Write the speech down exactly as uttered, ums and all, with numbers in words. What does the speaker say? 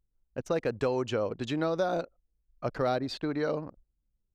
It's like a dojo. Did you know that? A karate studio?